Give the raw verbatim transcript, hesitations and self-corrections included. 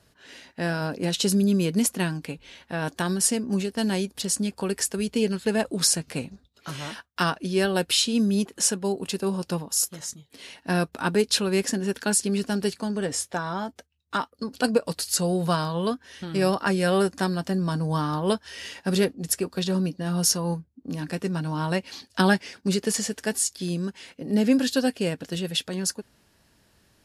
Já ještě zmíním jedny stránky. Tam si můžete najít přesně, kolik stojí ty jednotlivé úseky. Aha. A je lepší mít sebou určitou hotovost. Jasně. Aby člověk se nesetkal s tím, že tam teď bude stát a no, tak by odcouval, hmm. jo, a jel tam na ten manuál, protože vždycky u každého mýtného jsou nějaké ty manuály, ale můžete se setkat s tím, nevím, proč to tak je, protože ve Španělsku